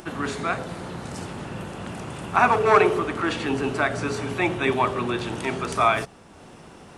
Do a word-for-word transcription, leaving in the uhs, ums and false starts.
Respect. I have a warning for the Christians in Texas who think they want religion emphasized.